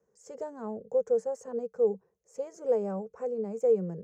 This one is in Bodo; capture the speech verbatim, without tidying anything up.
सिगाङाव गथ'सा सानैखौ से जुलाइआव फालिनाय जायोमोन।